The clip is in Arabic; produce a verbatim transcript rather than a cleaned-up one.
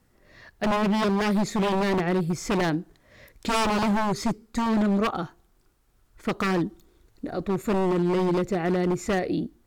أن نبي الله سليمان عليه السلام كان له ستون امرأة، فقال: لأطوفن الليلة على نسائي